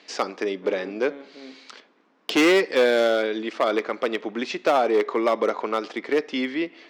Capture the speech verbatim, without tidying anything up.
interessante nei brand, mm-hmm. che eh, gli fa le campagne pubblicitarie, collabora con altri creativi